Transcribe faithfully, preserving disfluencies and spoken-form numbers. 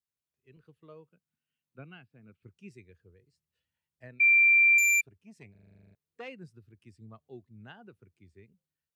ingevlogen. Daarna zijn er verkiezingen geweest. En verkiezingen, tijdens de verkiezing, maar ook na de verkiezing,